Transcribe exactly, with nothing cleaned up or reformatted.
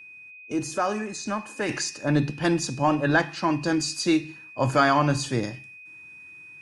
Its value is not fixed and it depends upon electron density of ionosphere.